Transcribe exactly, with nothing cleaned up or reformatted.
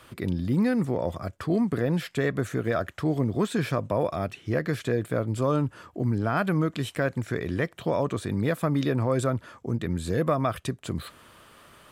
In Lingen, wo auch Atombrennstäbe für Reaktoren russischer Bauart hergestellt werden sollen, um Lademöglichkeiten für Elektroautos in Mehrfamilienhäusern und im Selbermacht-Tipp zum